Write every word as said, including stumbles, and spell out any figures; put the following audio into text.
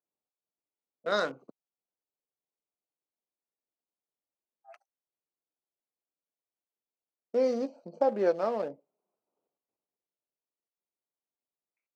Hã? Que isso, não sabia não, ué.